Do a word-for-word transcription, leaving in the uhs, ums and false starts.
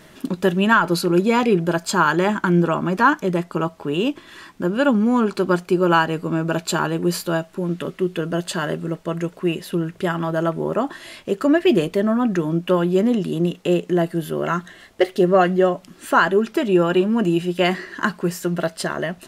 Ho terminato solo ieri il bracciale Andromeda ed eccolo qui, davvero molto particolare come bracciale. Questo è appunto tutto il bracciale, ve lo appoggio qui sul piano da lavoro e come vedete non ho aggiunto gli anellini e la chiusura perché voglio fare ulteriori modifiche a questo bracciale.